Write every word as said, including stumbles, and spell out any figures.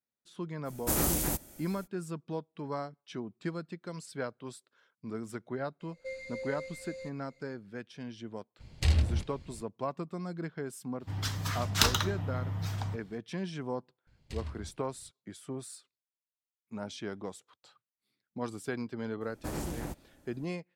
слуги на Бога, имате за плод това, че отивате към святост, за която, на която сетнината е вечен живот. Защото заплатата на греха е смърт, а Божия дар е вечен живот в Христос Исус, нашия Господ. Може да седнете, мили брати и сестри. Едни